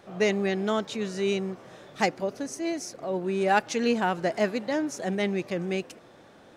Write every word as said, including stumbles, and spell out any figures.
Then we're not using hypothesis, or we actually have the evidence, and then we can make